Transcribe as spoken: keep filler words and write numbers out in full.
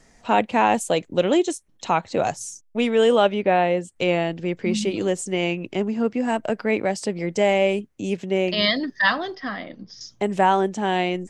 podcasts, like literally just talk to us. We really love you guys and we appreciate mm-hmm. you listening, and we hope you have a great rest of your day, evening, and Valentine's and Valentine's